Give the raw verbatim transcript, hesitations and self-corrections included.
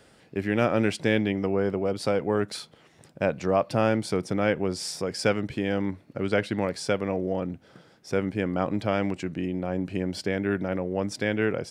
if you're not understanding the way the website works at drop time, so tonight was like seven p m It was actually more like seven oh one, seven p m Mountain Time, which would be nine p m Standard, nine oh one Standard. I